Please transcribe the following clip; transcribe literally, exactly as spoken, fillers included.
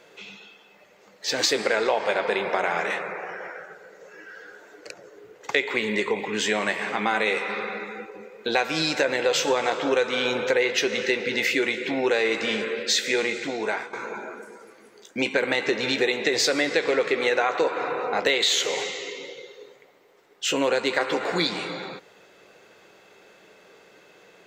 Siamo sempre all'opera per imparare. E quindi, conclusione, amare la vita nella sua natura di intreccio, di tempi di fioritura e di sfioritura, mi permette di vivere intensamente quello che mi è dato adesso. Sono radicato qui,